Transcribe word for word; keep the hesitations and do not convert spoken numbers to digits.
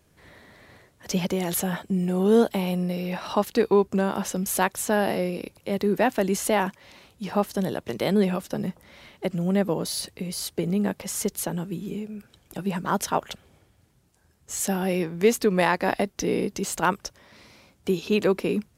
Og det her, det er altså noget af en øh, hofteåbner, og som sagt, så øh, er det jo i hvert fald især i hofterne, eller blandt andet i hofterne, at nogle af vores øh, spændinger kan sætte sig, når vi, øh, når vi har meget travlt. Så øh, hvis du mærker, at øh, det er stramt, det er helt okay.